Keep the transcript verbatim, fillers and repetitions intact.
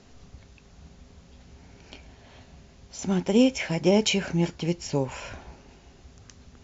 смотреть ходячих мертвецов